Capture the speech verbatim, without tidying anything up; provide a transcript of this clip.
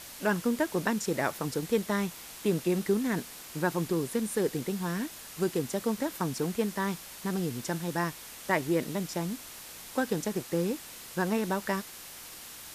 đoàn công tác của Ban chỉ đạo phòng chống thiên tai, tìm kiếm cứu nạn và phòng thủ dân sự tỉnh Thanh Hóa vừa kiểm tra công tác phòng chống thiên tai năm hai nghìn không trăm hai mươi ba tại huyện Lang Chánh. Qua kiểm tra thực tế và nghe báo cáo